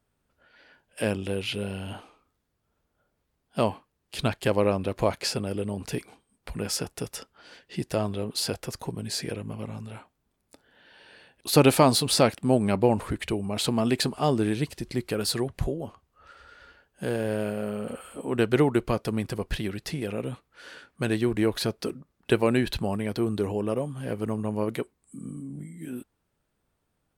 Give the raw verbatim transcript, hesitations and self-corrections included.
eller eh, ja, knacka varandra på axeln eller någonting på det sättet. Hitta andra sätt att kommunicera med varandra. Så det fanns som sagt många barnsjukdomar som man liksom aldrig riktigt lyckades rå på. Eh, och det berodde på att de inte var prioriterade. Men det gjorde ju också att det var en utmaning att underhålla dem, även om de var